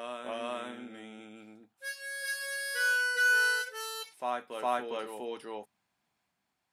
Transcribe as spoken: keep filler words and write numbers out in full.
I mean, five blow, five four, blow, draw. four draw.